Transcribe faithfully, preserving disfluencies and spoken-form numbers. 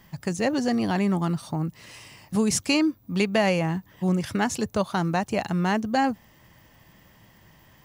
כזה, וזה נראה לי נורא נכון. והוא הסכים בלי בעיה, והוא נכנס לתוך האמבטיה, עמד בה,